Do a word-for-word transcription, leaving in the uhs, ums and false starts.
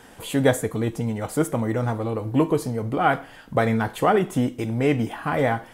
sugar circulating in your system, or you don't have a lot of glucose in your blood, but in actuality, it may be higher